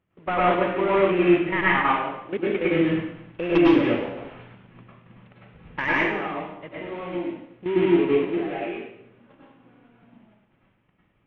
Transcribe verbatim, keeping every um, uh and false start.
about what the world needs now, which is angels. I know, it's a little woo-woo, right?